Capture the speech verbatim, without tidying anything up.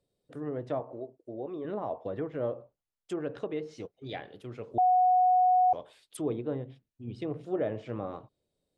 不是叫国国民老婆，就是就是特别喜欢演，就是国做一个女性夫人是吗？